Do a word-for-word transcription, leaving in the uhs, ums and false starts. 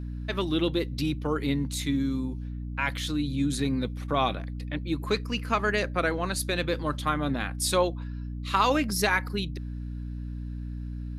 dive a little bit deeper into actually using the product. And you quickly covered it, but I want to spend a bit more time on that. So how exactly